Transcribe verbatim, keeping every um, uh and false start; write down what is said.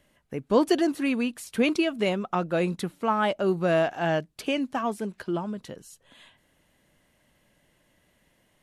They built it in three weeks. twenty of them are going to fly over uh, ten thousand kilometers.